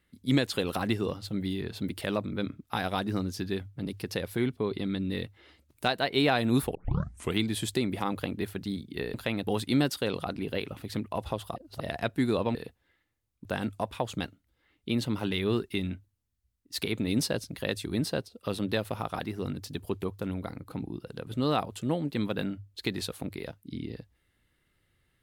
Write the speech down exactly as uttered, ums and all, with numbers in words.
immaterielle rettigheder, som vi, som vi kalder dem, hvem ejer rettighederne til det, man ikke kan tage og føle på, jamen øh, der, der er A I en udfordring for hele det system, vi har omkring det, fordi øh, omkring at vores immaterielle retlige regler, f.eks. ophavsret, er, er bygget op om, øh, der er en ophavsmand, en som har lavet en skabende indsats, en kreativ indsats, og som derfor har rettighederne til det produkt, der nogle gange kommer ud af det. Hvis noget er autonomt, jamen hvordan skal det så fungere i... Øh,